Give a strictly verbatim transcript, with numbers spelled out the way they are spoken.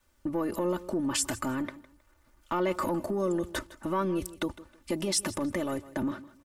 Voi olla kummastakaan. Alec on kuollut, vangittu ja Gestapon teloittama.